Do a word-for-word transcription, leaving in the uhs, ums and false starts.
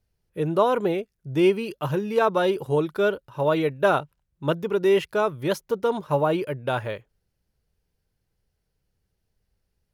इंदौर में देवी अहिल्याबाई होलकर हवाई अड्डा मध्य प्रदेश का व्यस्ततम हवाई अड्डा है।